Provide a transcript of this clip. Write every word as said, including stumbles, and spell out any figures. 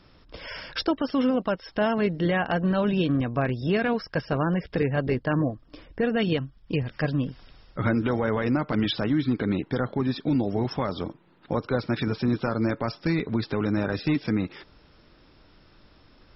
што паслужыла падставай для аднаўлення бар'ераў, скасаваных тры гады таму. Перадае Ігор Карней. Гандлёвая вайна паміж саюзнікамі пераходзіць у новую фазу. У адказ на фітасанітарныя пасты, выстаўленыя расейцамі,